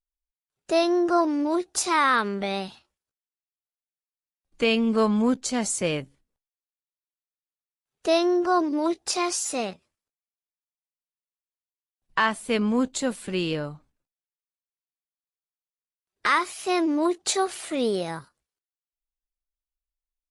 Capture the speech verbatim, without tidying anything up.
Tengo mucha hambre. Tengo mucha sed. Tengo mucha sed. Hace mucho frío. Hace mucho frío.